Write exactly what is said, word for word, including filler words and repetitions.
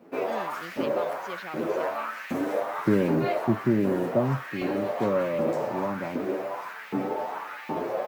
嗯，您可以帮我介绍一下吗？对，就是当时的我忘记了。